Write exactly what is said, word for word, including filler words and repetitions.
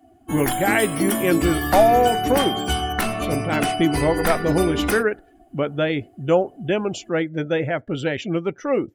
will guide you into all truth. Sometimes people talk about the Holy Spirit, but they don't demonstrate that they have possession of the truth.